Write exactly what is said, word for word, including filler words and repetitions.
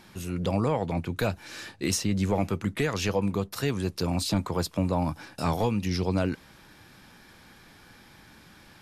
dans l'ordre en tout cas, essayer d'y voir un peu plus clair. Jérôme Gautret, vous êtes ancien correspondant à Rome du journal